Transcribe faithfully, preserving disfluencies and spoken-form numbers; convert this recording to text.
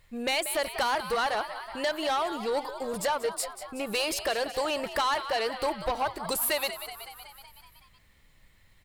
ਮੈਂ ਸਰਕਾਰ ਦੁਆਰਾ ਨਵਿਆਉਣਯੋਗ ਊਰਜਾ ਵਿੱਚ ਨਿਵੇਸ਼ ਕਰਨ ਤੋਂ ਇਨਕਾਰ ਕਰਨ ਤੋਂ ਬਹੁਤ ਗੁੱਸੇ ਵਿੱਚ